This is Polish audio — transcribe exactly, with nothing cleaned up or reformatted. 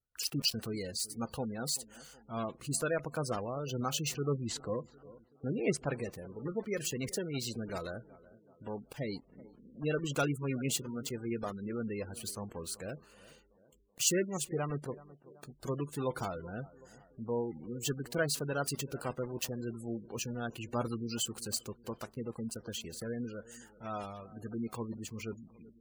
sztuczne to jest. Natomiast a, historia pokazała, że nasze środowisko no nie jest targetem, bo my po pierwsze nie chcemy jeździć na galę, bo hej, nie robisz gali w moim mieście, to na ciebie wyjebany, nie będę jechać przez całą Polskę. Średnio wspieramy pro, pro, produkty lokalne, bo żeby któraś z federacji, czy to K P W, czy M Z W osiągnęła jakiś bardzo duży sukces, to, to tak nie do końca też jest. Ja wiem, że a, gdyby nie COVID, być może